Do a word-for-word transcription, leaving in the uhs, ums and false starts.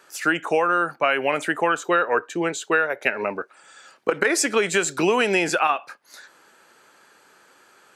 three quarter by one and three quarter square or two inch square, I can't remember. But basically just gluing these up.